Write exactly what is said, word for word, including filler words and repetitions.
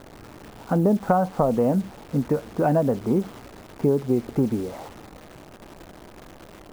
and then transfer them into to another disk filled with P B S.